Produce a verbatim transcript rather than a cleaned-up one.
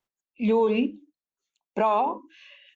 Llull, però,